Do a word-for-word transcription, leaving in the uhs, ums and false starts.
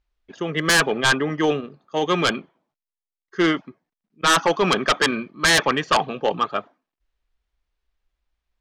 ช่วงที่แม่ผมงานยุ่งๆเขาก็เหมือนคือน้าเขาก็เหมือนกับเป็นแม่คนที่สองของผมอะครับ